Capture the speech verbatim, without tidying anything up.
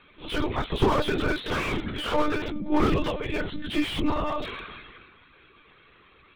Dlaczego Państwo słuchacie, że jestem szalony w góry lodowej, jak gdzieś na